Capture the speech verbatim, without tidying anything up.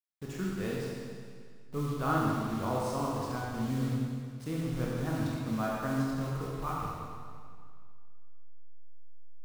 The truth is, those diamonds we all saw this afternoon seem to have vanished from my friend's tailcoat pocket.